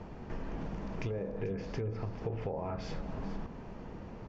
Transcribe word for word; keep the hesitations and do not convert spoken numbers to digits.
Glad there's still some hope for us.